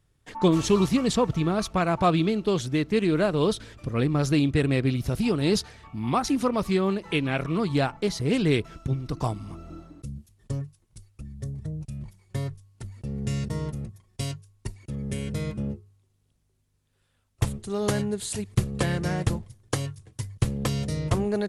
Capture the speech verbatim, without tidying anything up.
Con soluciones óptimas para pavimentos deteriorados, problemas de impermeabilizaciones. Más información en arnoya s l punto com. To the land of sleep, then I go. I'm gonna